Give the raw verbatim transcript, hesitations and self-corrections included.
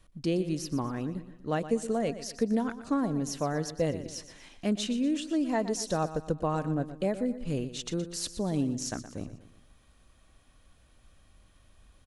Davy's mind, like his legs, could not climb as far as Betty's, and she usually had to stop at the bottom of every page to explain something.